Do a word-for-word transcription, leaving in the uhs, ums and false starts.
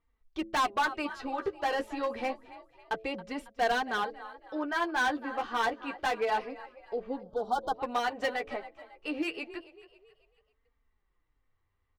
ਕਿਤਾਬਾਂ ਤੇ ਛੋਟ ਤਰਸਯੋਗ ਹੈ ਅਤੇ ਜਿਸ ਤਰ੍ਹਾਂ ਨਾਲ ਉਹਨਾਂ ਨਾਲ ਵਿਵਹਾਰ ਕੀਤਾ ਗਿਆ ਹੈ ਉਹ ਬਹੁਤ ਅਪਮਾਨਜਨਕ ਹੈ। ਇਹ ਇੱਕ